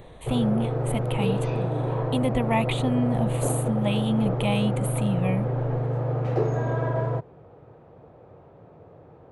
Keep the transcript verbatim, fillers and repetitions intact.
"Sing," said Kate, in the direction of slaying a gay deceiver.